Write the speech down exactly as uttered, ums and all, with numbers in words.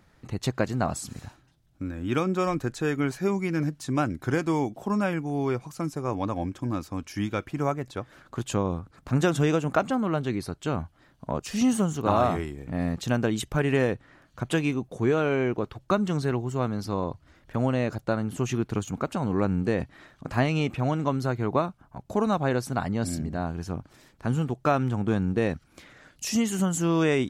대책까지 나왔습니다. 네, 이런저런 대책을 세우기는 했지만 그래도 코로나십구의 확산세가 워낙 엄청나서 주의가 필요하겠죠. 그렇죠. 당장 저희가 좀 깜짝 놀란 적이 있었죠. 어, 추신수 선수가 아, 예, 예. 예, 지난달 이십팔일에 갑자기 그 고열과 독감 증세를 호소하면서 병원에 갔다는 소식을 들어서 좀 깜짝 놀랐는데 어, 다행히 병원 검사 결과 어, 코로나 바이러스는 아니었습니다. 음. 그래서 단순 독감 정도였는데 추신수 선수의